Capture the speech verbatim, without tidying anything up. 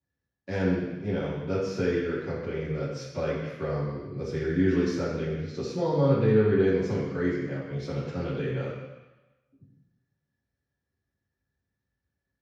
And, you know, let's say you're a company that spiked from, let's say you're usually sending just a small amount of data every day, and then something crazy happened. You sent a ton of data.